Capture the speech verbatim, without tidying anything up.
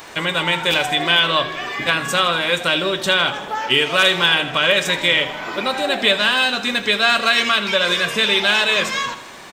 Tremendamente lastimado, cansado de esta lucha. Y Rayman parece que pues no tiene piedad, no tiene piedad Rayman de la dinastía Linares.